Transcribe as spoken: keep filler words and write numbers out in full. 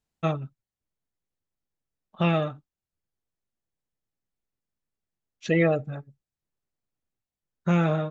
हाँ हाँ, सही बात है। हाँ हाँ